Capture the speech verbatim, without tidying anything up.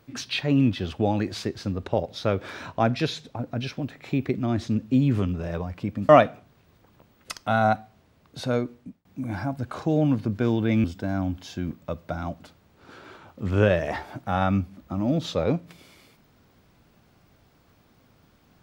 changes while it sits in the pot. So I'm just, I just want to keep it nice and even there by keeping... All right, uh, so we have the corner of the buildings down to about there. Um, and also,